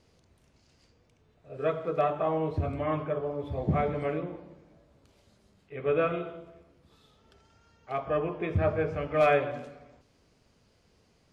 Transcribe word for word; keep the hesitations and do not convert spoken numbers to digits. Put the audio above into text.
રક્તદાતાઓનું સન્માન કરવાનું સૌભાગ્ય મળ્યું એ બદલ આ પ્રવૃત્તિ સાથે સંકળાયેલ